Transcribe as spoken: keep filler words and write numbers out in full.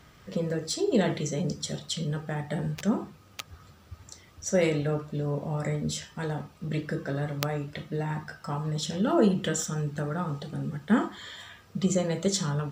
కింద వచ్చి ఇలా డిజైన్ ఇచ్చారు చిన్న ప్యాటర్న్తో. సో ఎల్లో, బ్లూ, ఆరెంజ్ అలా బ్రిక్ కలర్, వైట్, బ్లాక్ కాంబినేషన్లో ఈ డ్రెస్ అంతా కూడా ఉంటుందన్నమాట. డిజైన్ అయితే చాలా